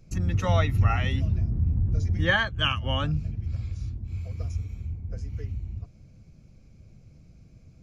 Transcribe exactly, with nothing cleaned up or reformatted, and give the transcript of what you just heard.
In the driveway. Yeah, that one.